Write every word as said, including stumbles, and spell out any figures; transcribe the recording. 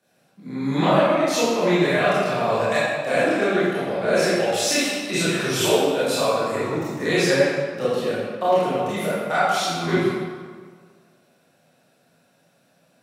Maar niet zonder om in de gaten te houden. Uiteindelijk wil ik toch wel bij zeggen, op zich is het gezond en zou het een heel goed idee zijn dat je alternatieven absoluut